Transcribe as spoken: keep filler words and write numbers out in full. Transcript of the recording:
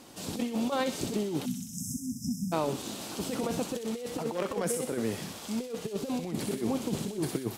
frio, mais frio. Você começa a tremer, tremer Agora começa tremer. a tremer. Meu Deus, é muito, muito frio, frio. Muito frio. Muito frio.